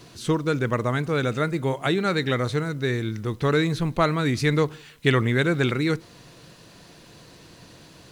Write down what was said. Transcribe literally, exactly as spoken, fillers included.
sur del departamento del Atlántico. Hay unas declaraciones del doctor Edinson Palma diciendo que los niveles del río